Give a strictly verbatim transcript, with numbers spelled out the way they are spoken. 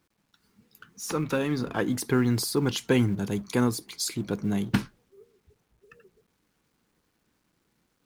Sometimes I experience so much pain that I cannot sleep at night.